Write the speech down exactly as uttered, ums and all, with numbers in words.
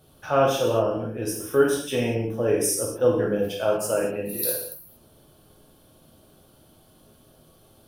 Kashalam is the first Jain place of pilgrimage outside India.